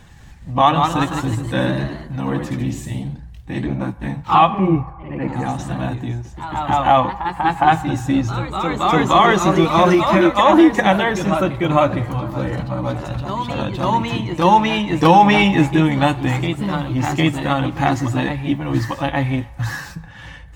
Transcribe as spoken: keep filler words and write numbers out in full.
Bottom six is dead, nowhere to be seen. They do nothing. Poppy, Austin Matthews, out. Half the season. Tavares is doing all he can. All he can. I've never seen such good hockey from a player in my lifetime. Domi, Domi, Domi is doing nothing. He skates down and passes it, even though he's. I hate.